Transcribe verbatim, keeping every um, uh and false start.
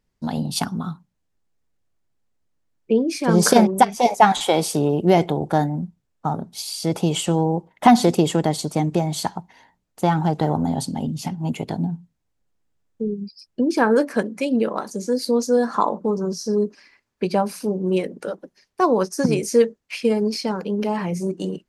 什么影响吗？影响就是现在线上学习阅读跟呃实体书看实体书的时间变少，这样会对我们有什么影响？你觉得呢？嗯，影响是肯定有啊，只是说是好或者是比较负面的。但我自己是偏向应该还是以